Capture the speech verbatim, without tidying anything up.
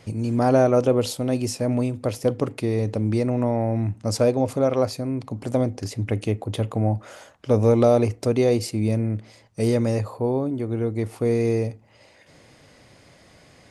ni mala a la otra persona y que sea muy imparcial porque también uno no sabe cómo fue la relación completamente. Siempre hay que escuchar como los dos lados de la historia y si bien ella me dejó, yo creo que fue